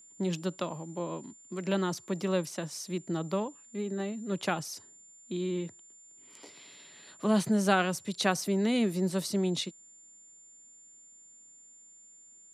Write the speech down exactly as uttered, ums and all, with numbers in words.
ніж до того. Бо для нас поділився світ на до війни, ну, час. І, власне, зараз під час війни він зовсім інший.